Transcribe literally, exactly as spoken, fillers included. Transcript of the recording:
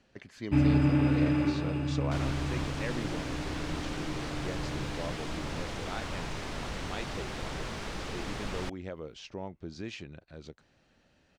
I could see him saying something like that. So, so I don't think everyone is against the bubble, because what I and my take on it, even though we have a strong position as a